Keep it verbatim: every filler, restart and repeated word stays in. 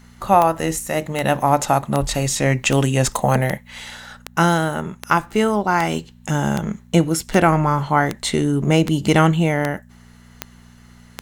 call this segment of All Talk No Chaser Julia's Corner. Um, I feel like um, it was put on my heart to maybe get on here